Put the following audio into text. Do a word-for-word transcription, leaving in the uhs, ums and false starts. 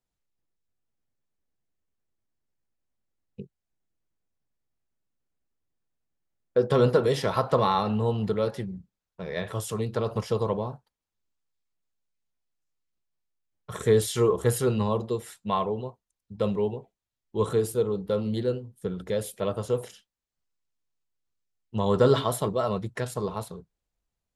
طب انت ماشي حتى مع انهم دلوقتي يعني خسرانين ثلاث ماتشات ورا بعض. خسروا خسر النهارده في مع روما، قدام روما، وخسر قدام ميلان في الكاس ثلاثة صفر. ما هو ده اللي حصل بقى، ما دي الكارثه اللي حصلت.